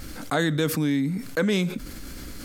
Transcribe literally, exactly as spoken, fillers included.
I could definitely. I mean,